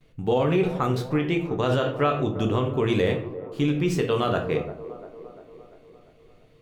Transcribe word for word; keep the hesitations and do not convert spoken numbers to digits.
বৰ্ণিল সাংস্কৃতিক শোভাযাত্ৰা উদ্বোধন কৰিলে শিল্পী চেতনা দাসে